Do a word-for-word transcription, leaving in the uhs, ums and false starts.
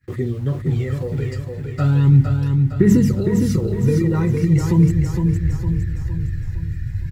Knocking here for a bit. Um, this is also very likely something.